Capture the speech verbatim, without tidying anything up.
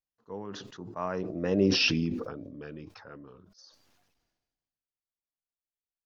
gold to buy many sheep and many camels.